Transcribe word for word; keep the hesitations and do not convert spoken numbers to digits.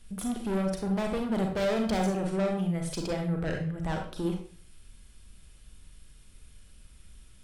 Deep fields were nothing but a barren desert of loneliness to Daniel Burton without Keith.